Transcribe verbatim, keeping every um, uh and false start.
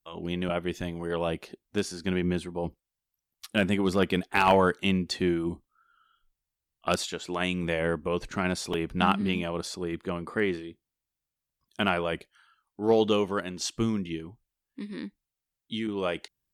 we knew everything. We were like, this is going to be miserable. And I think it was like an hour into us just laying there, both trying to sleep, not mm-hmm. being able to sleep, going crazy. And I like rolled over and spooned you. Mm-hmm. You like